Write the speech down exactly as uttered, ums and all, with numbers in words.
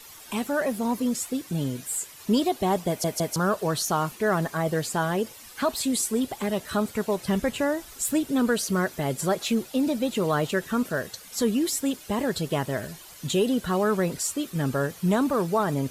Ever-evolving sleep needs. Need a bed that's, that's warmer or softer on either side? Helps you sleep at a comfortable temperature? Sleep Number smart beds let you individualize your comfort, so you sleep better together. J D Power ranks Sleep Number number one in